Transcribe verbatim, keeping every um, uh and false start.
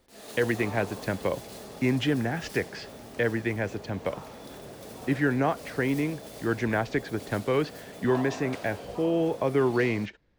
everything has a tempo. In gymnastics, everything has a tempo. If you're not training your gymnastics with tempos, you're missing a whole other range